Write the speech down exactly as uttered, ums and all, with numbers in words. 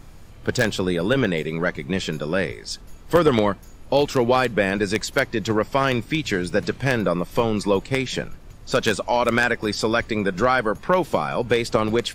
potentially eliminating recognition delays. Furthermore, ultra-wideband is expected to refine features that depend on the phone's location, such as automatically selecting the driver profile based on which